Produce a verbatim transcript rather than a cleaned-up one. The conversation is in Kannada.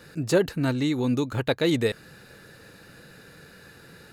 ಝಡ್ ನಲ್ಲಿ ಒಂದು ಘಟಕ ಇದೆ.